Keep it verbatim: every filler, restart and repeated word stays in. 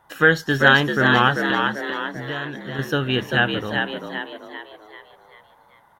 First designed First for Moscow, then the Soviet capital.